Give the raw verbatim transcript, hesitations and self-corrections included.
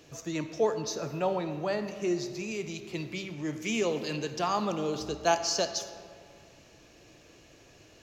the importance of knowing when his deity can be revealed and the dominoes that that sets